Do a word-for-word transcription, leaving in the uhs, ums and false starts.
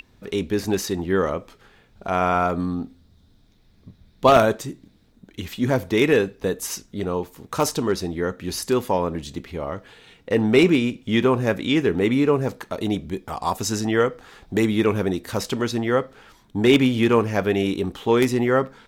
a business in Europe. Um, but if you have data that's, you know, for customers in Europe, you still fall under G D P R. And maybe you don't have either. Maybe you don't have any offices in Europe. Maybe you don't have any customers in Europe. Maybe you don't have any employees in Europe,